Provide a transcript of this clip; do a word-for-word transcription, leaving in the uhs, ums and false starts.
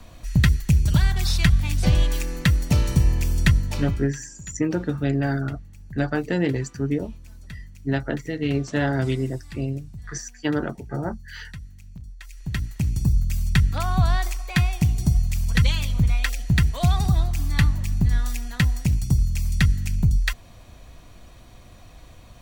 No, pues siento que fue la, la falta del estudio, la falta de esa habilidad que pues ya no la ocupaba.